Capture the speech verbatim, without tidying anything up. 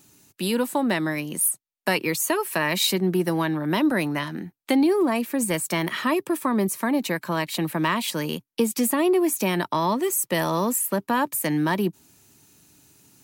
Beautiful memories. But your sofa shouldn't be the one remembering them. The new life-resistant, high-performance furniture collection from Ashley is designed to withstand all the spills, slip-ups, and muddy